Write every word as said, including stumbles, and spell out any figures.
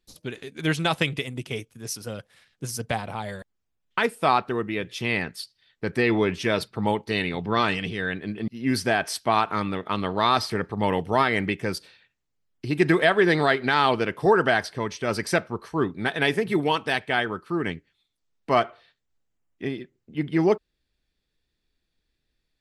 but it, there's nothing to indicate that this is a this is a bad hire. I thought there would be a chance that they would just promote Danny O'Brien here and, and, and use that spot on the on the roster to promote O'Brien, because he could do everything right now that a quarterback's coach does except recruit. And, and I think you want that guy recruiting. But you, you look